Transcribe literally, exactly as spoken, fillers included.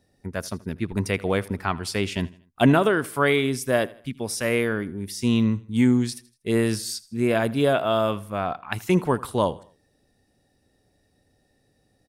I think that's something that people can take away from the conversation. Another phrase that people say or we've seen used is the idea of, uh, I think we're close.